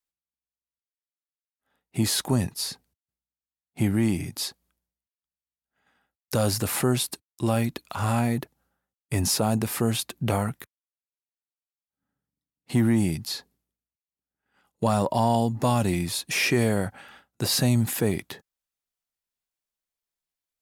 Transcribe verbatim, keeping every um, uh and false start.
He squints. He reads. Does the first light hide inside the first dark? He reads. While all bodies share the same fate.